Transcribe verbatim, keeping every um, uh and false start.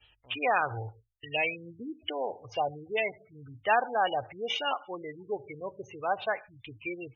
¿qué hago? ¿La invito? O sea, mi idea es invitarla a la pieza o le digo que no, que se vaya y que quede